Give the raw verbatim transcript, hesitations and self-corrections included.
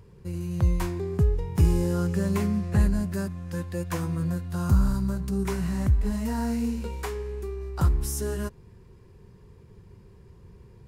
අගලින් පැනගත්තට ගමන තාම දුර හැබැයි අප්සර